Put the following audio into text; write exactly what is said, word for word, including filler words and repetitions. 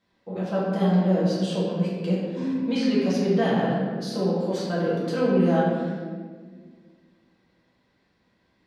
Och för att den löser så mycket. Mm. Misslyckas vi där så kostar det otroliga